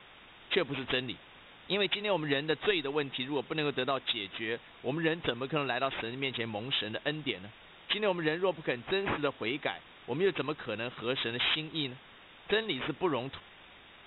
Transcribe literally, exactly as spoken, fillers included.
却不是真理。因为今天我们人的罪的问题如果不能够得到解决，我们人怎么可能来到神面前蒙神的恩典呢？今天我们人若不肯真实的悔改，我们又怎么可能合神的心意呢？真理是不容